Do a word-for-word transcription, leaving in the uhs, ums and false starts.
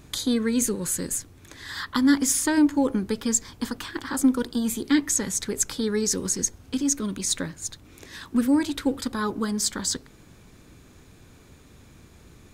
key resources. And that is so important, because if a cat hasn't got easy access to its key resources, it is going to be stressed. We've already talked about when stress